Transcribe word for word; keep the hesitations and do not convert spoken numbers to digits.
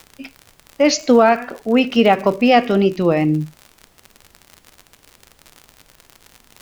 Testuak wikira kopiatu nituen.